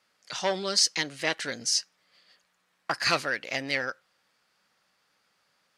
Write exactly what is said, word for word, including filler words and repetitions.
homeless and veterans are covered, and they're